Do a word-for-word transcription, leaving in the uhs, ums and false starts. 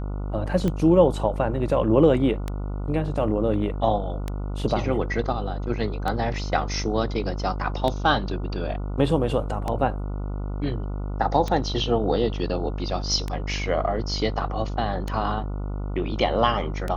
呃，它是猪肉炒饭，那个叫罗勒叶，应该是叫罗勒叶哦，是吧？其实我知道了，就是你刚才想说这个叫打泡饭，对不对？没错没错，打泡饭。嗯，打泡饭其实我也觉得我比较喜欢吃，而且打泡饭它有一点辣，你知道